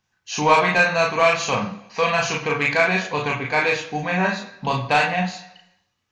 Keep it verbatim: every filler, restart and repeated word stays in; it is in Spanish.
Su hábitat natural son: zonas subtropicales o tropicales húmedas, montañas.